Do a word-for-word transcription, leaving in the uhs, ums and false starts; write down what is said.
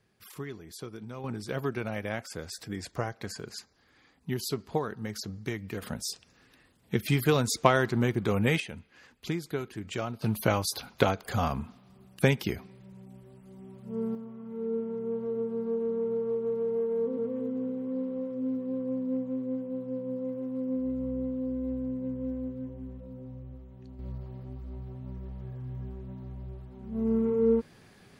freely so that no one is ever denied access to these practices. Your support makes a big difference. If you feel inspired to make a donation, please go to jonathan faust dot com. Thank you.